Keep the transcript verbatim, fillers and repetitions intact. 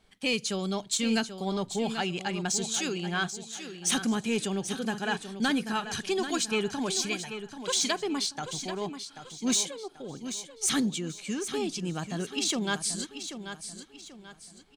帝長の中学校の後輩であります周囲が、佐久間帝長のことだから何か書き残しているかもしれないと調べましたところ、後ろの方にさんじゅうきゅうページにわたる遺書が続き